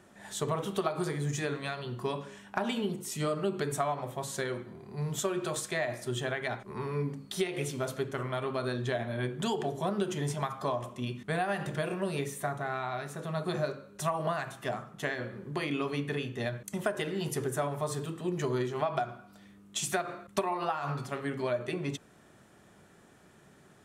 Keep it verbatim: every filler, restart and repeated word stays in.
soprattutto la cosa che succede al mio amico, all'inizio noi pensavamo fosse un solito scherzo, cioè raga, mh, chi è che si va a aspettare una roba del genere? Dopo, quando ce ne siamo accorti, veramente per noi è stata, è stata una cosa traumatica, cioè poi lo vedrete. Infatti all'inizio pensavamo fosse tutto un gioco, dicevo vabbè, ci sta trollando tra virgolette, invece